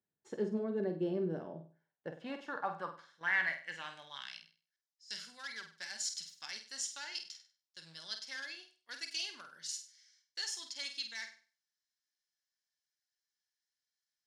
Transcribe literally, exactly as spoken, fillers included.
This is more than a game, though. The future of the planet is on the line. So who are your best to fight this fight? The military or the gamers? This will take you back